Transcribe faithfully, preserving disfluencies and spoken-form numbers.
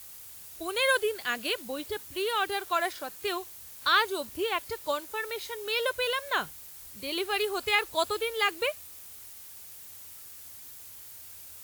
পনেরো দিন আগে বইটা প্রি অর্ডার করা সত্ত্বেও আজ অবধি একটা কনফার্মেশন মেলও পেলাম না। ডেলিভারি হতে আর কতদিন লাগবে?